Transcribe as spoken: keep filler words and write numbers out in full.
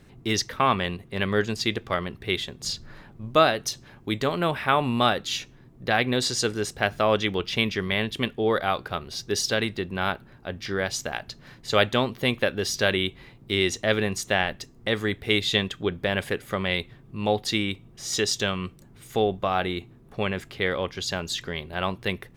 is common in emergency department patients, but we don't know how much diagnosis of this pathology will change your management or outcomes. This study did not address that. So I don't think that this study is evidence that every patient would benefit from a multi-system, full-body point-of-care ultrasound screen. I don't think